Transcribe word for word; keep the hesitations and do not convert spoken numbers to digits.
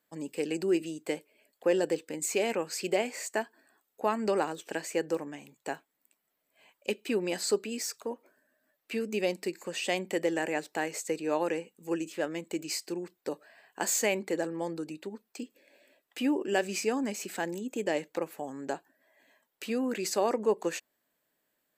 che le due vite, quella del pensiero, si desta quando l'altra si addormenta. E più mi assopisco, più divento incosciente della realtà esteriore, volitivamente distrutto, assente dal mondo di tutti, più la visione si fa nitida e profonda, più risorgo cosciente